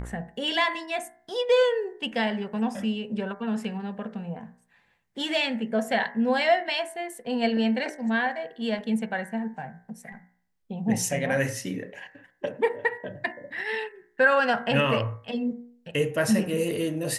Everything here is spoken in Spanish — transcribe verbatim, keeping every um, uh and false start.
Exacto. Y la niña es idéntica a él. Yo conocí, yo lo conocí en una oportunidad. Idéntica, o sea, nueve meses en el vientre de su madre y a quien se parece es al padre. O sea, injusto, ¿no? Desagradecida. Pero bueno, este, No, en, eh, eh, pasa dime. que, eh, no sé.